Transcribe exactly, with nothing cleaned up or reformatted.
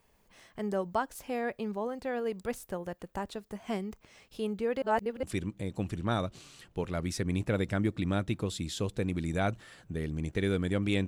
And though Buck's hair involuntarily bristled at the touch of the hand, he endured it. Confirm, eh, confirmada por la viceministra de Cambio Climáticos y Sostenibilidad del Ministerio de Medio Ambiente.